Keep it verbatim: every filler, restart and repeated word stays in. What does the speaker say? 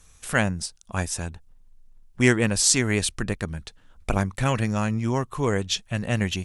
"Friends," I said, "we are in a serious predicament, but I'm counting on your courage and energy